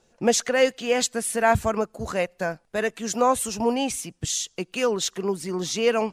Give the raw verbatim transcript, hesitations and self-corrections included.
Mas creio que esta será a forma correta para que os nossos munícipes, aqueles que nos elegeram,